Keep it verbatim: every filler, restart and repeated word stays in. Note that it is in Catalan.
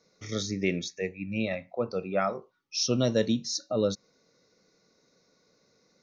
Els residents de Guinea Equatorial són adherits a les